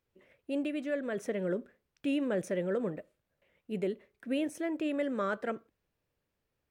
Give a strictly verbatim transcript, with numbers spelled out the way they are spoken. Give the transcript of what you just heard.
Individual മത്സരങ്ങളും team മത്സരങ്ങളുമുണ്ട്. ഇതിൽ Queensland ടീമിൽ മാത്രം